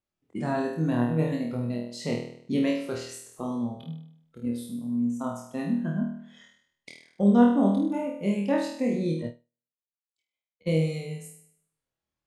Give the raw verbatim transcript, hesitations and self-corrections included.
İlerledim yani ve, hani, böyle, şey, yemek faşisti falan oldum. Biliyorsun o insan tiplerini. Hı hı. Onlardan oldum ve, eee, gerçekten iyiydi. Eee, s